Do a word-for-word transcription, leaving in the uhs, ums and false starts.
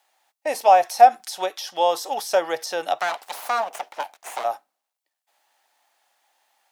Here's my attempt, which was also written about the Founder Boxer.